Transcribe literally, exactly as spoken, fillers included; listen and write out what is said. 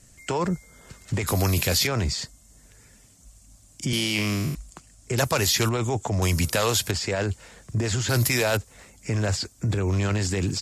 de comunicaciones. Y él apareció luego como invitado especial de su santidad en las reuniones del